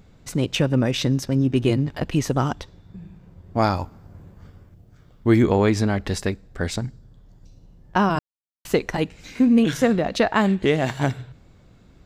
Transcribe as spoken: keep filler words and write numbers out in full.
It's nature of emotions when you begin a piece of art. Wow. Were you always an artistic person? Ah, uh, sick, like nature nurture. And yeah.